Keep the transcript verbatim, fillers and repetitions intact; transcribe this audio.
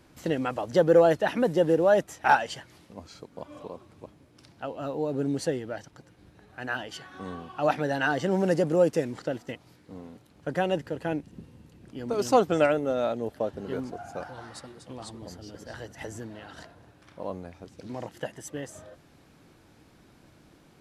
اثنين مع بعض، جاب رواية أحمد جاب رواية عائشة. ما شاء الله تبارك الله. أو أو ابن المسيب أعتقد عن عائشة مم. أو أحمد عن عائشة، المهم إنه جاب روايتين مختلفتين. مم. فكان أذكر كان يوم طيب سولف لنا عن عن وفاة النبي صلى الله عليه وسلم. اللهم صل اللهم صل يا أخي تحزنني يا أخي. والله إنه يحزن. مرة فتحت سبيس